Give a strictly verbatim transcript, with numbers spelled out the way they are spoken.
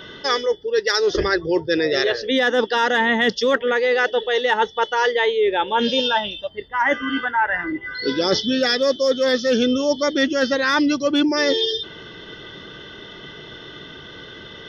हम लोग पूरे यादव समाज वोट देने जा रहे हैं। यशवी यादव कह रहे हैं चोट लगेगा तो पहले अस्पताल जाइएगा, मंदिर नहीं तो फिर काहे दूरी बना रहे हैं। यशवी यादव तो जो है हिंदुओं को भी, जो है राम जी को भी मैं